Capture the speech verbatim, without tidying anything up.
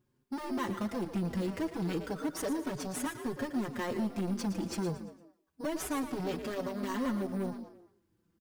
nơi bạn có thể tìm thấy các tỷ lệ cược hấp dẫn và chính xác từ các nhà cái uy tín trên thị trường. Website tỷ lệ kèo bóng đá là một nguồn